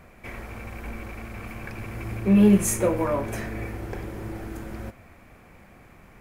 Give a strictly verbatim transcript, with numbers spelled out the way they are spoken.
Means the world.